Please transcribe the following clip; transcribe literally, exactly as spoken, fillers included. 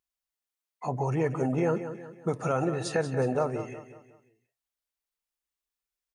Aboriya gundiyan bi piranî li ser bendavê ye.